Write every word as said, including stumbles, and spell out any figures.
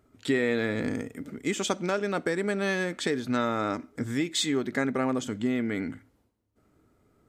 Και ε, ίσως απ' την άλλη να περίμενε, ξέρεις, να δείξει ότι κάνει πράγματα στο gaming